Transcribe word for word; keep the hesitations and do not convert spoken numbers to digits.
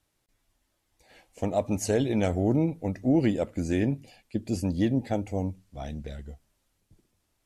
Von Appenzell Innerrhoden und Uri abgesehen gibt es in jedem Kanton Weinberge.